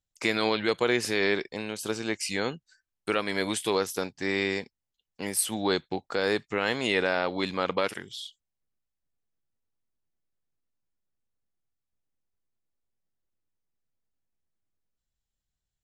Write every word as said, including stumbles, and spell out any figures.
que no volvió a aparecer en nuestra selección, pero a mí me gustó bastante en su época de Prime y era Wilmar Barrios.